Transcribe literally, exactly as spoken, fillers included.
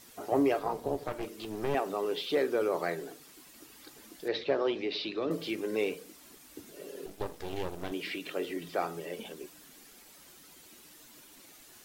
Première rencontre avec Guimer dans le ciel de Lorraine. L'escadrille des cigognes qui venait euh, d'obtenir de magnifiques résultats, mais avec